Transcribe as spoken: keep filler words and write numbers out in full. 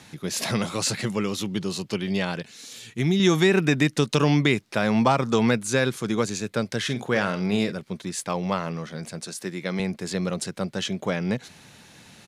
E questa è una cosa che volevo subito sottolineare. Emilio Verde, detto Trombetta, è un bardo mezzelfo di quasi settantacinque anni, dal punto di vista umano, cioè nel senso esteticamente sembra un settantacinquenne.